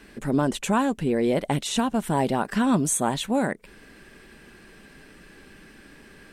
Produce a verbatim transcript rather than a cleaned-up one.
per month trial period at shopify.com slash work.